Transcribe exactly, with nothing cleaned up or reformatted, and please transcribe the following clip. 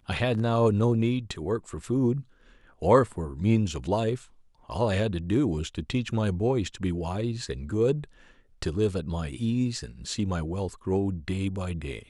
I had now no need to work for food or for means of life. All I had to do was to teach my boys to be wise and good, to live at my ease and see my wealth grow day by day.